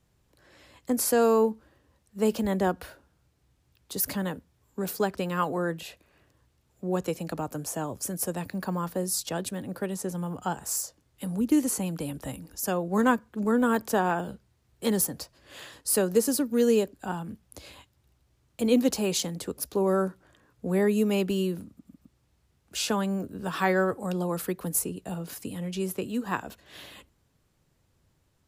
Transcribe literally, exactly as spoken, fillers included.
And so they can end up just kind of reflecting outward what they think about themselves. And so that can come off as judgment and criticism of us. And we do the same damn thing. So we're not we're not uh, innocent. So this is a really um, an invitation to explore where you may be showing the higher or lower frequency of the energies that you have.